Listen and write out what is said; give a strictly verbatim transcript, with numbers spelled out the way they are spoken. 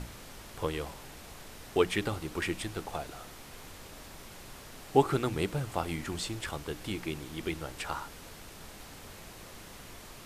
朋友，我知道你不是真的快乐，我可能没办法语重心长地递给你一杯暖茶。